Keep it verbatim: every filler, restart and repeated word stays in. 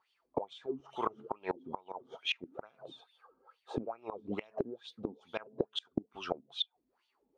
Els seus corresponents valors xifrats seran les lletres dels vèrtexs oposats.